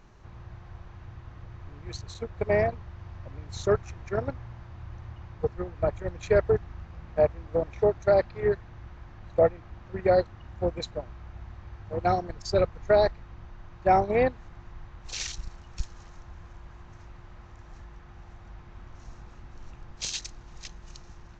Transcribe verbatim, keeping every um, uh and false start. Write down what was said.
I'm using the Such command. That means search in German. Go through with my German Shepherd. Have him go on a short track here, starting three yards before this cone. Right now I'm going to set up the track, downwind.